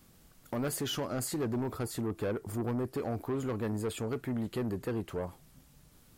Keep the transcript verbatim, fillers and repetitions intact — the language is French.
En asséchant ainsi la démocratie locale, vous remettez en cause l'organisation républicaine des territoires.